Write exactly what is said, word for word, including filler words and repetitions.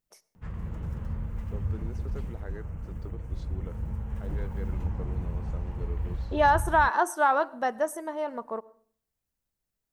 طب بالنسبة طيب لحاجات تطبخ بسهولة، حاجة غير المكرونة مثلا، غير الرز. هي اسرع اسرع وجبة دسمة هي المكرونة.